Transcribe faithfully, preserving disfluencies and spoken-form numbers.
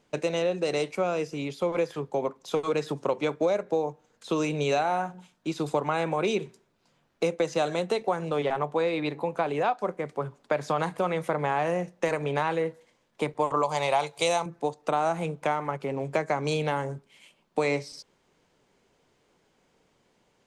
tener el derecho a decidir sobre su, sobre su propio cuerpo, su dignidad y su forma de morir, especialmente cuando ya no puede vivir con calidad, porque pues, personas con enfermedades terminales que por lo general quedan postradas en cama, que nunca caminan, pues